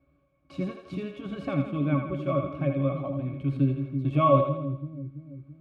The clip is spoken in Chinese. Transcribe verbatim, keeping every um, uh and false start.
其实其实就是像你说的这样，不需要有太多的好朋友，就是只需要